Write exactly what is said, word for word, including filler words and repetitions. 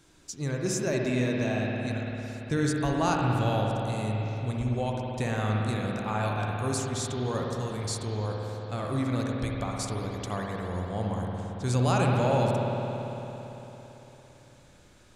You know, this is the idea that, you know, there's a lot involved in when you walk down, you know, the aisle at a grocery store, a clothing store, uh, or even like a big box store like a Target or a Walmart. There's a lot involved